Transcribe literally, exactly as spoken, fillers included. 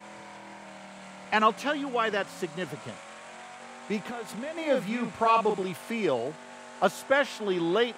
And I'll tell you why that's significant. Because many of you probably feel, especially late